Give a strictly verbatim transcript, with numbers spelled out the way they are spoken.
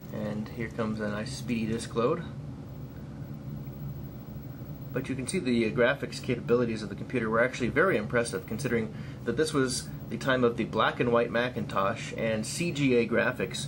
And here comes a nice speedy disk load. But you can see the graphics capabilities of the computer were actually very impressive, considering that this was the time of the black and white Macintosh, and C G A graphics